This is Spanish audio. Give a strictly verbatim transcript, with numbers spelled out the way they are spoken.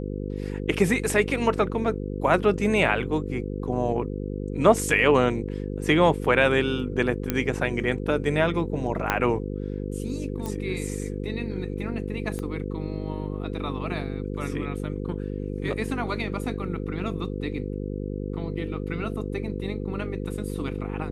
Es que sí, ¿sabes que en Mortal Kombat cuatro tiene algo que como, no sé, weón, así como fuera del, de la estética sangrienta, tiene algo como raro? Sí, como sí, que sí. Tienen, tiene una estética súper como aterradora por alguna sí. razón. Como, no. Es una weá que me pasa con los primeros dos Tekken. Como que los primeros dos Tekken tienen como una ambientación súper rara.